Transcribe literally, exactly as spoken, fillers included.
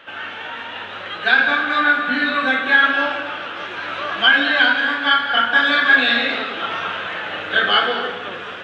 గతంలో మేము ఫీజులు కట్టాము మళ్ళీ అదనంగా కట్టలేమని బాబు